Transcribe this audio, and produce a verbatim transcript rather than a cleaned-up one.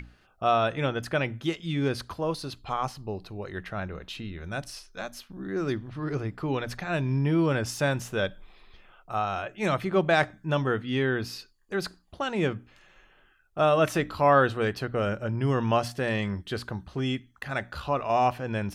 uh, you know, that's going to get you as close as possible to what you're trying to achieve. And that's, that's really, really cool. And it's kind of new in a sense that, uh, you know, if you go back a number of years, there's plenty of, uh, let's say cars where they took a, a newer Mustang, just complete kind of cut off and then